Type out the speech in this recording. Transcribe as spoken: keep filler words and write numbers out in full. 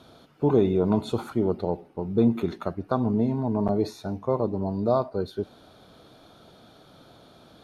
Pure io non soffrivo troppo, benché il capitano Nemo non avesse ancora domandato ai suoi